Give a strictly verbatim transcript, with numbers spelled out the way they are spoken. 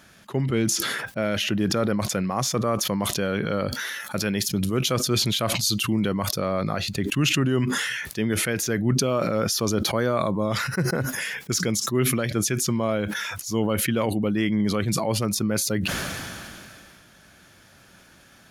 Kumpels äh, studiert da, der macht seinen Master da, zwar macht er, äh, hat er nichts mit Wirtschaftswissenschaften zu tun, der macht da ein Architekturstudium, dem gefällt es sehr gut da, äh, ist zwar sehr teuer, aber ist ganz cool, vielleicht erzählst du mal so, weil viele auch überlegen, soll ich ins Auslandssemester gehen?